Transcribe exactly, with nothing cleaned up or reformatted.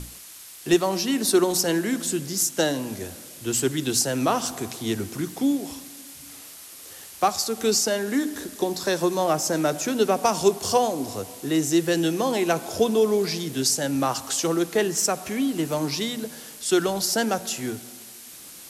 L'évangile selon saint Luc se distingue de celui de saint Marc, qui est le plus court, parce que saint Luc, contrairement à saint Matthieu, ne va pas reprendre les événements et la chronologie de saint Marc, sur lequel s'appuie l'évangile selon saint Matthieu.